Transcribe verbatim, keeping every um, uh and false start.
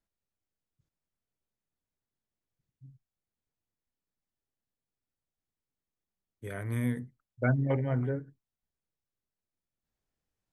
Yani ben normalde